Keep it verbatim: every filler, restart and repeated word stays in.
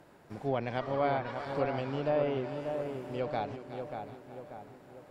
สมควรนะครับเพราะว่าทัวร์นาเมนต์นี้ได้มีโอกาสมีโอกาสมีโอกาส